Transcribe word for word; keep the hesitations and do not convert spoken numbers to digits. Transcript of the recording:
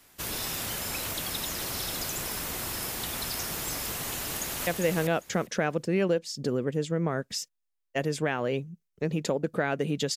After they hung up, Trump traveled to the Ellipse, delivered his remarks at his rally, and he told the crowd that he just